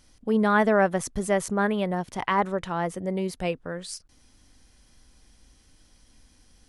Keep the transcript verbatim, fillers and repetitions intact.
We neither of us possess money enough to advertise in the newspapers.